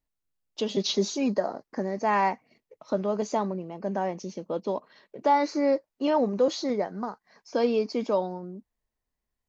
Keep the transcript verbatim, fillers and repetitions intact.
就是持续的可能在很多个项目里面跟导演进行合作，但是因为我们都是人嘛，所以这种